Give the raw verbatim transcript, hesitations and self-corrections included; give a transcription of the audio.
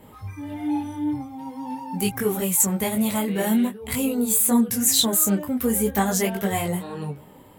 Découvrez son dernier album, réunissant douze chansons composées par Jacques Brel.